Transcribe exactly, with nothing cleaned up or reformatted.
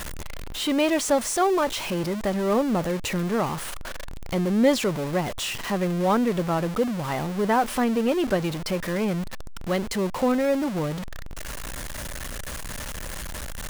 She made herself so much hated that her own mother turned her off, and the miserable wretch, having wandered about a good while without finding anybody to take her in, went to a corner in the wood,